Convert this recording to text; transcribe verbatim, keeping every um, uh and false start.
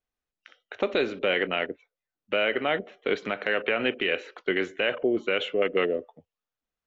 Kto to jest Bernard? Bernard to jest nakrapiany pies, który zdechł zeszłego roku.